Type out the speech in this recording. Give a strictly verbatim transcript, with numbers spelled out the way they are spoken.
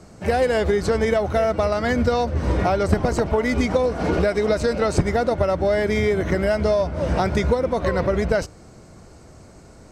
Que hay la definición de ir a buscar al Parlamento, a los espacios políticos, la articulación entre los sindicatos para poder ir generando anticuerpos que nos permitan